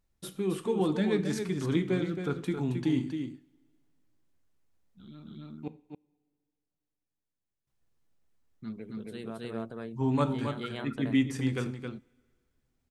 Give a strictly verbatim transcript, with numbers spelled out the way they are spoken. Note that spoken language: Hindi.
पे उसको बोलते हैं कि जिसकी धुरी पर पृथ्वी घूमती। सही बात है भाई, भूमध्य के बीच से निकल निकल